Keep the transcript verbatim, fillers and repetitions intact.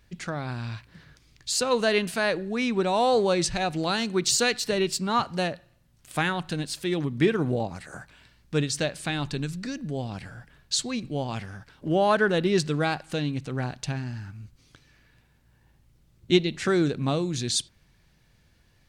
try, so that in fact we would always have language such that it's not that fountain that's filled with bitter water, but it's that fountain of good water, sweet water, water that is the right thing at the right time. Isn't it true that Moses